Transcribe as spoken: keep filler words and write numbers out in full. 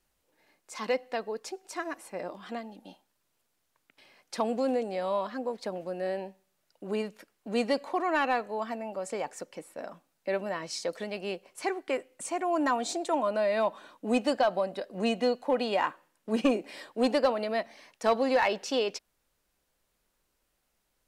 잘했다고 칭찬하세요, 하나님이. 정부는요, 한국 정부는 with, with 코로나라고 하는 것을 약속했어요. 여러분 아시죠? 그런 얘기 새롭게 새로운 나온 신종 언어예요. with가 먼저 with 코리아. with, with가 뭐냐면 더블유 아이 티 에이치